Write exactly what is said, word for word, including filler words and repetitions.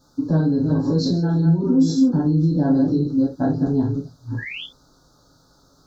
talde profesionalei buruz ari dira beti Katalunian.